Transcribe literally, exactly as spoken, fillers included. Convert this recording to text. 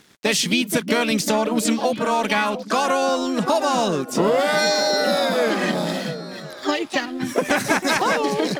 Der Schweizer Curling-Star aus dem Oberaargau, Carol Howald. Hallo zusammen.